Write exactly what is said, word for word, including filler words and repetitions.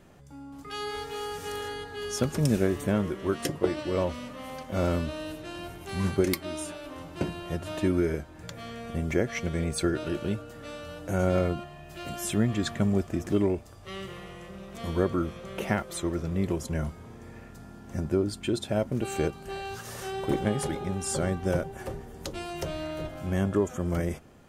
Something that I found that works quite well, um, anybody who's had to do a, an injection of any sort lately, uh, syringes come with these little rubber caps over the needles now, and those just happen to fit quite nicely inside that mandrel from my